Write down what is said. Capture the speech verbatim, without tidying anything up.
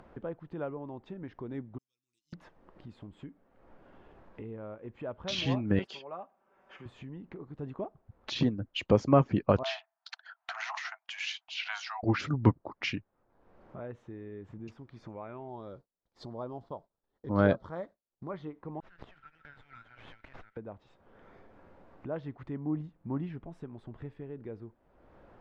J'ai pas écouté l'album en entier, mais je connais globalement les hits qui sont dessus. Et, euh, et puis après, Chin, moi, mec. à ce moment-là, je me suis mis. Que, que t'as dit quoi? Chin, je passe ma fille. Ah, ouais. Toujours je fume du shit, je les yeux rouges sous le Bob Gucci. Ouais, c'est des sons qui sont vraiment, euh, qui sont vraiment forts. Et ouais. puis après, moi j'ai commencé à suivre d'artistes. Là j'ai écouté Molly. Molly, je pense, c'est mon son préféré de Gazo.